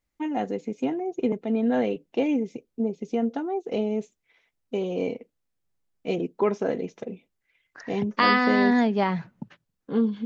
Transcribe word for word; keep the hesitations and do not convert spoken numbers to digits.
las decisiones y dependiendo de qué deci- decisión tomes es eh, el curso de la historia. Entonces, Ah, ya. ujú,